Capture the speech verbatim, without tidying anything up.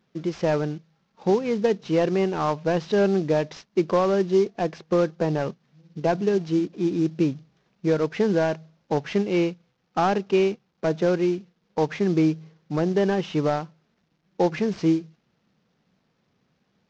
twenty-seven. Who is the chairman of Western Ghats Ecology Expert Panel W G E E P? Your options are option A R K Pachauri, option B Vandana Shiva, option C